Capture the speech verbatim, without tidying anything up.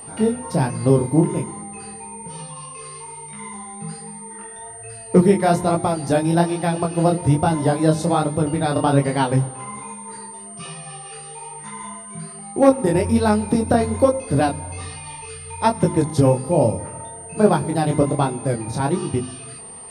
janur kuning. Ugi kastra panjang ilang ingkang mengkuwerdi panjang yaswanipun pinangantos marang kekalih. Wondene ilang titeng kodrat ateges Joko mewah kenyanipun temanten sarimbit.